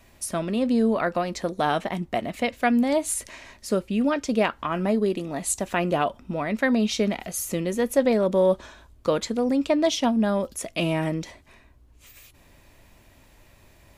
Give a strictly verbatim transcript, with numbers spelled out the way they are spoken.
So many of you are going to love and benefit from this. So if you want to get on my waiting list to find out more information as soon as it's available, go to the link in the show notes and